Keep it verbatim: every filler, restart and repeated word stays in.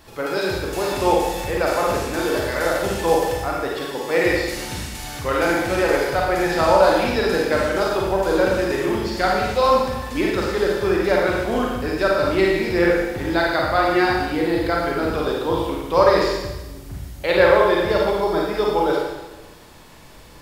perder este puesto en la parte final de la carrera justo ante Checo Pérez. Con la victoria, Verstappen es ahora líder del campeonato por delante de Lewis Hamilton, mientras que la escudería Red Bull es ya también líder en la campaña y en el campeonato de constructores. El error del día fue cometido por la